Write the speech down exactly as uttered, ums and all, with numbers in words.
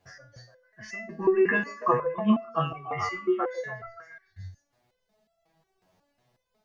Estan publicats com a mínim el vint-i-cinc per cent.